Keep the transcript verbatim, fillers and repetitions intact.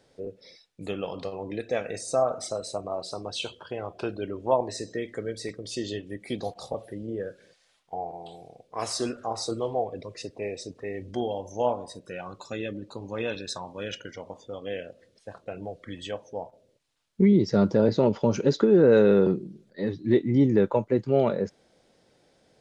de l'An- dans l'Angleterre. Et ça, ça, ça m'a, ça m'a surpris un peu de le voir, mais c'était quand même, c'est comme si j'ai vécu dans trois pays euh, en un seul, un seul moment. Et donc c'était, c'était beau à voir et c'était incroyable comme voyage. Et c'est un voyage que je referai euh, certainement plusieurs fois. Oui, c'est intéressant, franchement. Est-ce que euh, est- l'île complètement,